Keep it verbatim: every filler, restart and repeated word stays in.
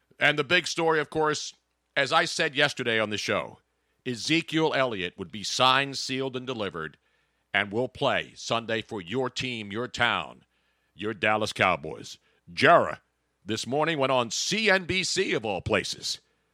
And the big story, of course, as I said yesterday on the show, Ezekiel Elliott would be signed, sealed, and delivered and will play Sunday for your team, your town, your Dallas Cowboys. Jara, this morning, went on C N B C, of all places,